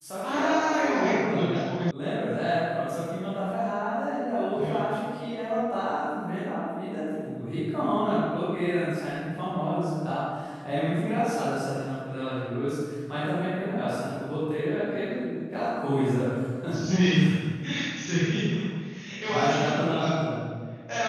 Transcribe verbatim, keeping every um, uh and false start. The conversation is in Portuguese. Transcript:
Só que Ah, eu lembro dessa conversa. lembra? É, pronto. Só que uma tá ferrada e a outra Lembro. acha que ela tá vivendo a vida, tipo, ricona, blogueira, saindo com famosos e tal. É muito engraçado essa dinâmica delas duas, mas também é aquele negócio, né? O roteiro é aquele, aquela coisa. Sim, sim. Eu Mas acho dá que pra o, dar a, risada. é,